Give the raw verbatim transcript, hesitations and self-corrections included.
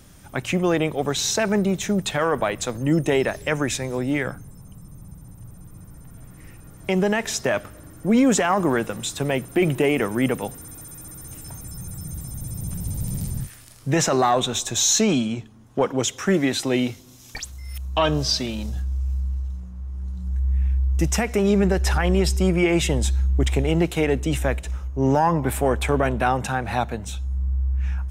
accumulating over seventy-two terabytes of new data every single year. In the next step, we use algorithms to make big data readable. This allows us to see what was previously unseen, detecting even the tiniest deviations, which can indicate a defect long before turbine downtime happens.